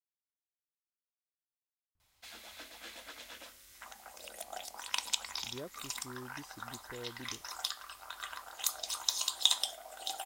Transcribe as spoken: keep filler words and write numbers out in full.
Dua kusuu bi si bepɔw bi do.